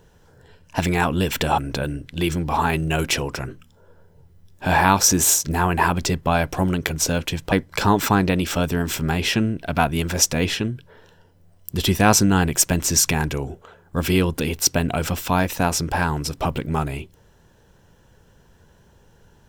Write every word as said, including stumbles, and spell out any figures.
having outlived her husband and leaving behind no children. Her house is now inhabited by a prominent Conservative. I can't find any further information about the infestation. The two thousand nine expenses scandal revealed that he'd spent over five thousand pounds of public money